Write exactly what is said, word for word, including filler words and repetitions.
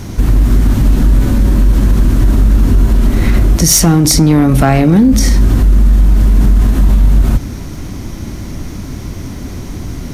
the sounds in your environment,